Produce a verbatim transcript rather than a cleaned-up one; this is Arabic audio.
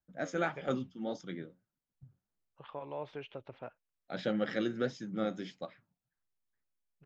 اسلح في حدود في مصر كده. خلاص قشطة اتفقنا. عشان ما خليت بس دماغي تشطح.